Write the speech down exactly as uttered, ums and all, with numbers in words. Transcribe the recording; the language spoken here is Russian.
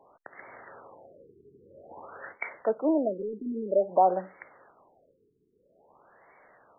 Какими наградами награждали?